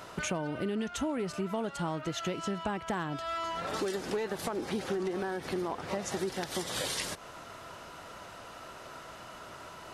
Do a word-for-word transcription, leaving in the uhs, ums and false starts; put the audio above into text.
Patrol in a notoriously volatile district of Baghdad. We're the, we're the front people in the American lot, okay, so be careful.